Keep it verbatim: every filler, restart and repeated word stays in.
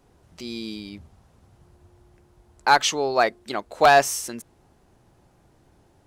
the actual, like, you know, quests and